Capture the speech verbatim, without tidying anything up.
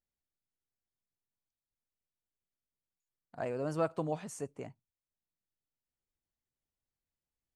ايوه، ده بالنسبه لك طموح الست يعني.